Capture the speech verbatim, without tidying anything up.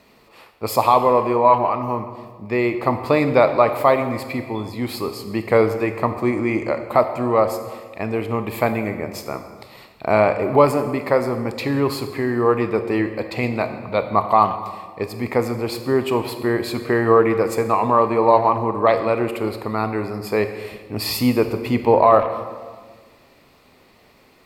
The Sahaba radiallahu anhum, they complained that like fighting these people is useless because they completely uh, cut through us and there's no defending against them. Uh, it wasn't because of material superiority that they attained that, that maqam. It's because of their spiritual spirit superiority that Sayyidina Umar radiallahu anhu would write letters to his commanders and say, you know, see that the people are